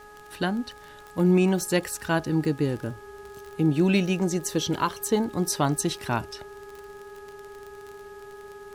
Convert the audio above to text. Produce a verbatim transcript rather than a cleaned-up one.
Land und minus sechs Grad im Gebirge. Im Juli liegen sie zwischen achtzehn und zwanzig Grad.